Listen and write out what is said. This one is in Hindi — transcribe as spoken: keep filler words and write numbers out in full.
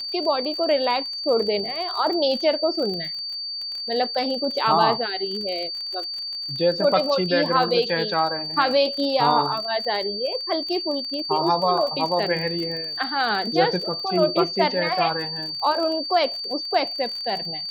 की बॉडी को रिलैक्स छोड़ देना है और नेचर को सुनना है। मतलब कहीं कुछ आवाज हाँ आ रही है, मतलब जैसे छोटी पक्षी मोटी बैकग्राउंड में हवे की चहचहा रहे हैं, हवे की आ- हाँ आवाज आ रही है हल्की फुल्की सी, हाँ उसको हवा नोटिस हवा करना बह रही है, है। हाँ, या फिर जस्ट उसको पक्षी नोटिस पक्षी करना चहचहा है रहे हैं। और उनको एक, उसको एक्सेप्ट करना है।